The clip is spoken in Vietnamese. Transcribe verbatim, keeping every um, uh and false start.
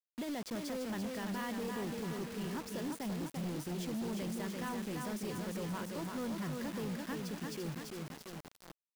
Đây là trò chơi bắn cá ba D đổi thưởng cực kỳ hấp dẫn, dành được nhiều giới chuyên môn đánh giá cao về giao diện và đồ họa tốt hơn hẳn các game khác trên thị trường.